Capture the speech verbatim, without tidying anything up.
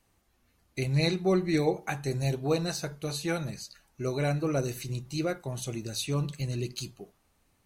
En el volvió a tener buenas actuaciones, logrando la definitiva consolidación en el equipo.